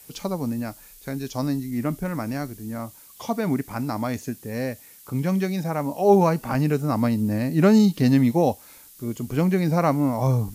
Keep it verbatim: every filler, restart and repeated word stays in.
쳐다보느냐. 제가 이제 저는 이제 이런 표현을 많이 하거든요. 컵에 물이 반 남아있을 때 긍정적인 사람은 어우 아이 반이라도 남아있네 이런 개념이고, 그 좀 부정적인 사람은 어우